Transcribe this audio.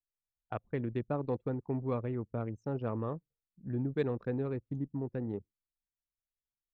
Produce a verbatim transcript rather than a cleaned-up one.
Après le départ d'Antoine Kombouaré au Paris Saint-Germain, le nouvel entraîneur est Philippe Montanier.